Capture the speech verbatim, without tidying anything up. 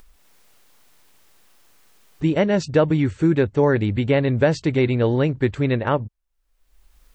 The N S W Food Authority began investigating a link between an outbreak